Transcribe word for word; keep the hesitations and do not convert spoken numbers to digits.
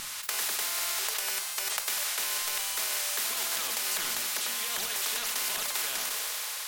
Welcome to G L H F Podcast.